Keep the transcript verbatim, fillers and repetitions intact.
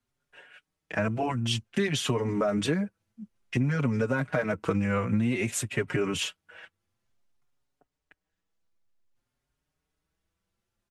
Yani bu ciddi bir sorun bence. Bilmiyorum neden kaynaklanıyor, neyi eksik yapıyoruz.